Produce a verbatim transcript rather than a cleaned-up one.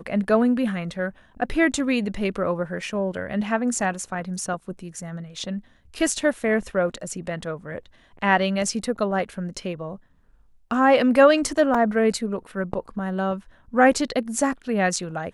and going behind her, appeared to read the paper over her shoulder, and having satisfied himself with the examination, kissed her fair throat as he bent over it, adding, as he took a light from the table, "I am going to the library to look for a book, my love. Write it exactly as you like.